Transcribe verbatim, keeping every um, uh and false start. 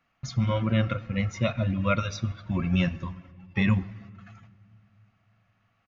su nombre en referencia al lugar de su descubrimiento, Perú.